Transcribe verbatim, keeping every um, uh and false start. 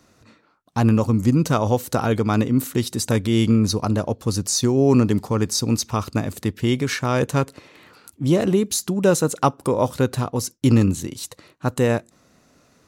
Eine noch im Winter erhoffte allgemeine Impfpflicht ist dagegen so an der Opposition und dem Koalitionspartner F D P gescheitert. Wie erlebst du das als Abgeordneter aus Innensicht? Hat der